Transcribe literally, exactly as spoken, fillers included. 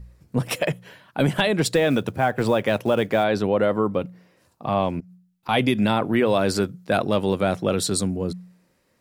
Like, I, I mean, I understand that the Packers like athletic guys or whatever, but um, I did not realize that that level of athleticism was